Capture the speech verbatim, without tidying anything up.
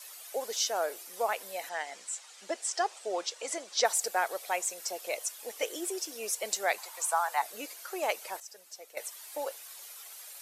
or the show right in your hands. But StubForge isn't just about replacing tickets. With the easy-to-use interactive designer, you can create custom tickets for